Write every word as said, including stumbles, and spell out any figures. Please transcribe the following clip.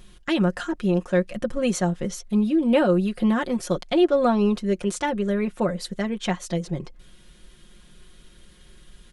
I am a copying clerk at the police office, and you know you cannot insult any belonging to the constabulary force without a chastisement.